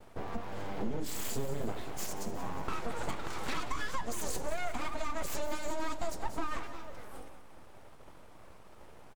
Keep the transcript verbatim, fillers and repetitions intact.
You've seen it before. This is weird. Have you ever seen anything like this before?